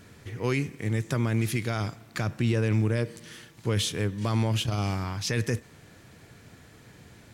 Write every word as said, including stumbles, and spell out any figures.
Hoy, en esta magnífica capilla del Muret, pues eh, vamos a ser testigos